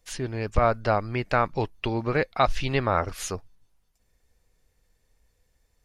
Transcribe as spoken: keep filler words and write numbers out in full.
La florazione va da metà ottobre a fine marzo.